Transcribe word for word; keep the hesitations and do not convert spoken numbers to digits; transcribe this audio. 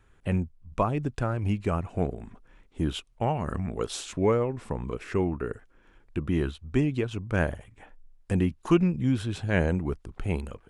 and by the time he got home, his arm was swelled from the shoulder to be as big as a bag, and he couldn't use his hand with the pain of it.